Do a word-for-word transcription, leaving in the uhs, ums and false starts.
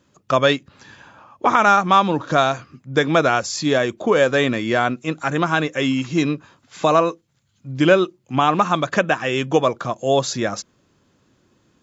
qabay waxaana maamulka degmadaasi ay ku eedeynayaan in arrimahani ay yihiin falal dilal maalmahanba ka dhacayay gobolka oo siyaas